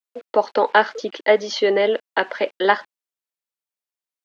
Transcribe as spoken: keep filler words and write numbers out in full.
portant article additionnel après l'article